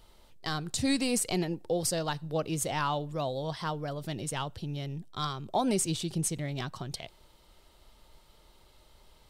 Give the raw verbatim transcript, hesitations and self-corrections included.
um, to this, and then also like what is our role or how relevant is our opinion um, on this issue considering our context.